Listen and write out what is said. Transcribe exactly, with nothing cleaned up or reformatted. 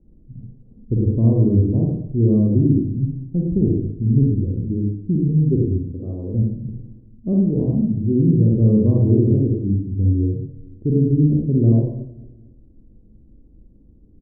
But the Father of light, through our reason, has taught us to mitigate the exceeding bitterness of our end. Otherwise, we, that are above all other creatures in the earth, could have been at the last